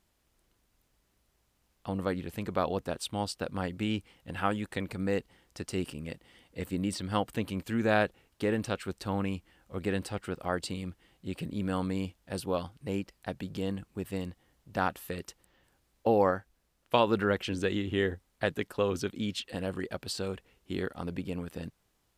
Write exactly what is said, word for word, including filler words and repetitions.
I want to invite you to think about what that small step might be and how you can commit to taking it. If you need some help thinking through that, get in touch with Tony or get in touch with our team. You can email me as well, Nate at begin within dot fit, or follow the directions that you hear at the close of each and every episode here on the Begin Within.